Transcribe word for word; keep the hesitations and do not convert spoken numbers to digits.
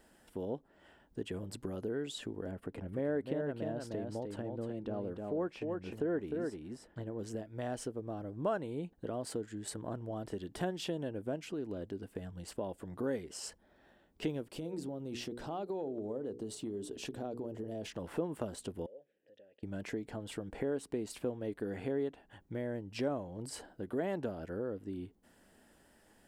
The Jones brothers, who were African-American, American, amassed, amassed a multi-million dollar fortune, fortune in the thirties, and it was that massive amount of money that also drew some unwanted attention and eventually led to the family's fall from grace. King of Kings won the Chicago Award at this year's Chicago International Film Festival. The documentary comes from Paris-based filmmaker Harriet Marin Jones, the granddaughter of the